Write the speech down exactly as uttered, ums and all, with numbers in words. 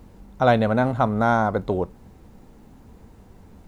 อะไรเนี่ยมานั่งทำหน้าเป็นตูด